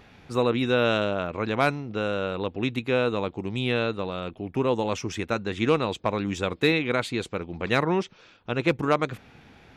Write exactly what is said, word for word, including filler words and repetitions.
de la vida rellevant, de la política, de l'economia, de la cultura o de la societat de Girona. Els parla Lluís Arter, gràcies per acompanyar-nos en aquest programa que